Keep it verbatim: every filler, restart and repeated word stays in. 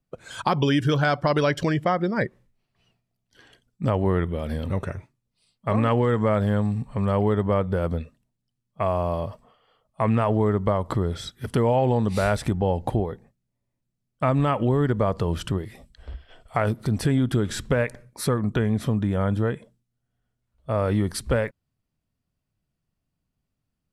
I believe he'll have probably like twenty-five tonight. Not worried about him. Okay. I'm oh. not worried about him. I'm not worried about Devin. Uh, I'm not worried about Chris. If they're all on the basketball court, I'm not worried about those three. I continue to expect certain things from DeAndre. Uh, you expect